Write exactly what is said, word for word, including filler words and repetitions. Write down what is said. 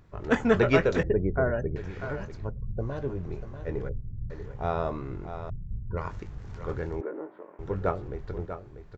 Begitu deh, Okay. begitu All deh, right. begitu. All right. What's what's the matter with me? Anyway, um, graphic, pag ganun, ganun. So, pull down, may turn down, may turn